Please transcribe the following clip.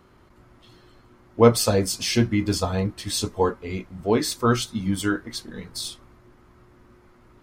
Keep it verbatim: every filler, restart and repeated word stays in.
Websites should be designed to support a voice-first user experience.